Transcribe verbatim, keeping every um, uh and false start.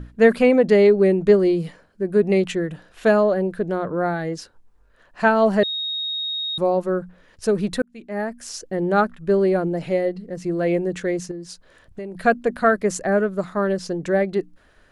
There came a day when Billy, the good-natured, fell and could not rise. Hal had a revolver, so he took the axe and knocked Billy on the head as he lay in the traces, then cut the carcass out of the harness and dragged it